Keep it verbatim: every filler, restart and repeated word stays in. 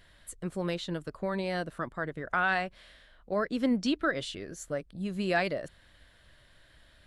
It's inflammation of the cornea, the front part of your eye, or even deeper issues like uveitis.